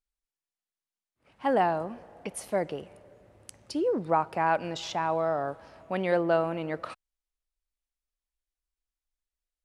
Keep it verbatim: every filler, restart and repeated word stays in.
Hello, it's Fergie. Do you rock out in the shower or when you're alone in your car?